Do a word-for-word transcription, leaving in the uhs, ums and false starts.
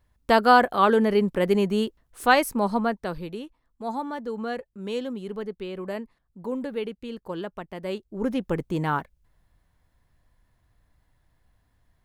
தகார் ஆளுநரின் பிரதிநிதி ஃபைஸ் முகமது தௌஹிடி, முகமது உமர் மேலும் இருபது பேருடன் குண்டுவெடிப்பில் கொல்லப்பட்டதை உறுதிப்படுத்தினார்.